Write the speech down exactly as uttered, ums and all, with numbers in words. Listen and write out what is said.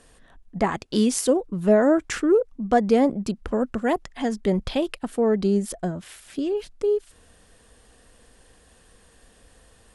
That is so very true, but then the portrait has been taken for this uh, fifty